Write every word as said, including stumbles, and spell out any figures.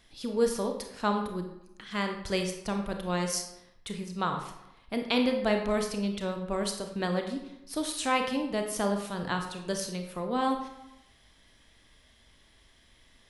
He whistled, hummed with hand placed trumpet-wise to his mouth, and ended by bursting into a burst of melody so striking that Selifan, after listening for a while,